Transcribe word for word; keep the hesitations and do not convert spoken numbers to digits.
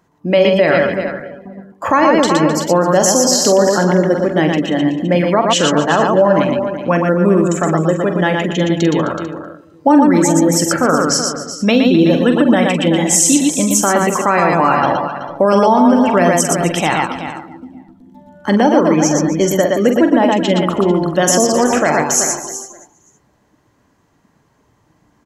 may vary. Cryotubes, or vessels stored under liquid nitrogen, may rupture without warning when removed from a liquid nitrogen dewar. One reason this occurs may be that liquid nitrogen has seeped inside the cryovial or along the threads of the cap. Another reason is that liquid nitrogen-cooled vessels or traps